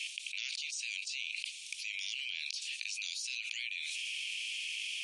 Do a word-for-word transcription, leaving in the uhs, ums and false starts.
nineteen seventeen, the monument is now celebrating